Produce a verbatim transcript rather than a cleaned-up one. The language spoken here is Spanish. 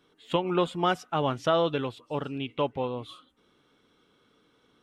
Son los más avanzados de los ornitópodos.